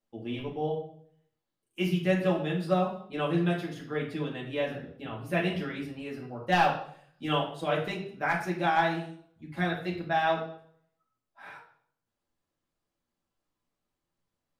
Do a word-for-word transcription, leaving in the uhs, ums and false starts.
believable. Is he Denzel Mims, though? You know, his metrics are great, too, and then he hasn't, you know, he's had injuries and he hasn't worked out. You know, so I think that's a guy you kind of think about.